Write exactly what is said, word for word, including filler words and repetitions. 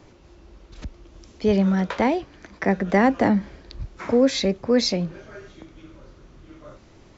перемотай когда то кушай кушай